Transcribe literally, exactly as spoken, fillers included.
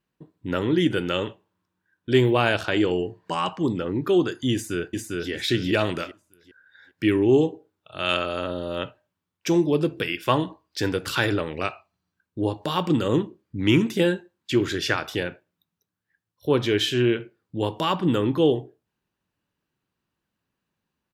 能力的能，另外还有八不能够的意思，意思也是一样的。比如呃，中国的北方真的太冷了，我巴不能明天就是夏天，或者是我巴不能够